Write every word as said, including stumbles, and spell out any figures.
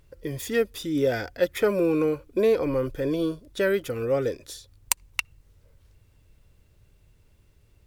Mfie pii a atwa mu no ne Ɔmampanin Jerry John Rawlings.